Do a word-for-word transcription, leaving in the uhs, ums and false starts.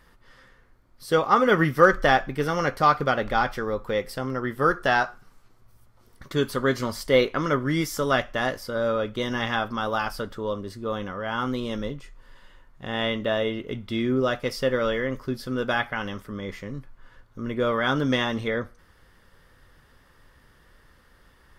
So I'm going to revert that because I want to talk about a gotcha real quick. So I'm going to revert that to its original state. I'm going to reselect that. So again, I have my lasso tool. I'm just going around the image. And I do, like I said earlier, include some of the background information. I'm going to go around the man here.